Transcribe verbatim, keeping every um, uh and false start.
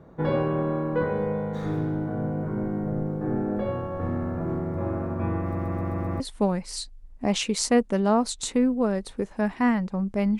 His voice as she said the last two words with her hand on Ben's